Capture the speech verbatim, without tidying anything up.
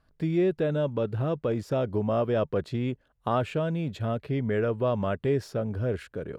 વ્યક્તિએ તેના બધા પૈસા ગુમાવ્યા પછી આશાની ઝાંખી મેળવવા માટે સંઘર્ષ કર્યો.